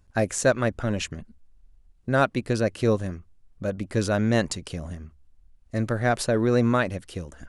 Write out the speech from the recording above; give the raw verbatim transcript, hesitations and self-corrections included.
I accept my punishment, not because I killed him, but because I meant to kill him, and perhaps I really might have killed him.